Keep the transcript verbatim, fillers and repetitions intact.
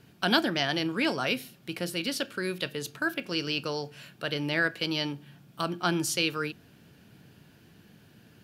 Another man in real life because they disapproved of his perfectly legal, but in their opinion, um, unsavory